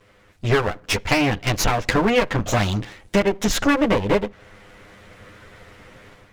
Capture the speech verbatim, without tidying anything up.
Europe, Japan, and South Korea complained that it discriminated